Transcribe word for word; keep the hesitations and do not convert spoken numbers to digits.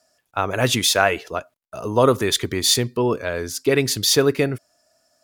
Um, and as you say, like a lot of this could be as simple as getting some silicon